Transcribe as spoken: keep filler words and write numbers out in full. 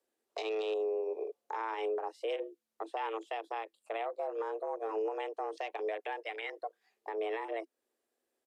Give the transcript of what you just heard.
en, en, ah, en Brasil. O sea, no sé, o sea, creo que el man como que en un momento, no sé, cambió el planteamiento. También las